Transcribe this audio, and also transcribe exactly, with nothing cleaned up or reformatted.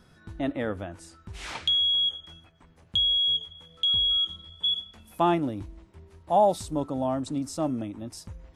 and air vents. Finally, all smoke alarms need some maintenance,